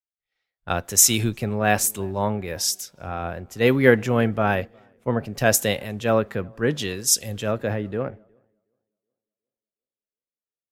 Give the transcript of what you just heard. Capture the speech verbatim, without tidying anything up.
uh, to see who can last the longest. Uh, and today we are joined by former contestant Angelica Bridges. Angelica, how you doing?